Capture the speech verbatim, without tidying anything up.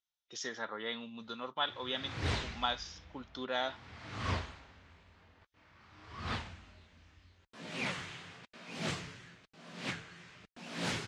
que se desarrolla en un mundo normal, obviamente con más cultura